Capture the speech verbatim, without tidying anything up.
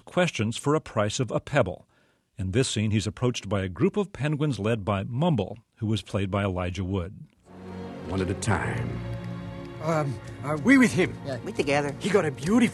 questions for a price of a pebble. In this scene, he's approached by a group of penguins led by Mumble, who was played by Elijah Wood. One at a time. Um, are we with him? Yeah, we together. He got a beautiful